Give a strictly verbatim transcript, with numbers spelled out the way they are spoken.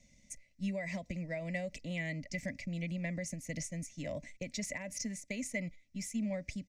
You are helping Roanoke and different community members and citizens heal. It just adds to the space, and you see more people